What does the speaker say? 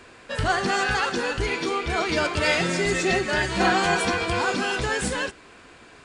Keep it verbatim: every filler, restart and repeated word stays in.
Fala lá, amigo meu, e eu trece de na casa.